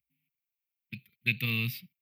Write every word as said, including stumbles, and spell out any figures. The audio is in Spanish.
de todos.